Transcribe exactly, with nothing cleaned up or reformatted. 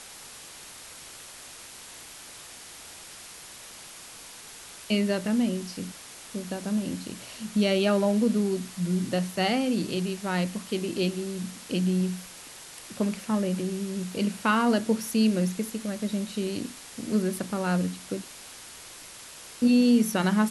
Exatamente, exatamente. E aí ao longo do do da série, ele vai porque ele ele ele como que fala? Ele ele fala por cima, eu esqueci como é que a gente usa essa palavra, tipo, ele Isso, a narra